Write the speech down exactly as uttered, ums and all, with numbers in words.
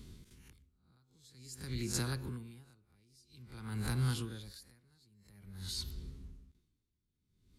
aconseguir estabilitzar l'economia del país implementant mesures externes i internes.